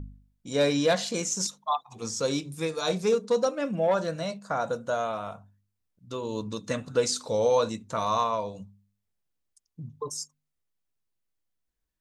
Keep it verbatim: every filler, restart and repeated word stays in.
E aí achei esses quadros. Aí veio, aí veio toda a memória, né, cara, da, do, do tempo da escola e tal.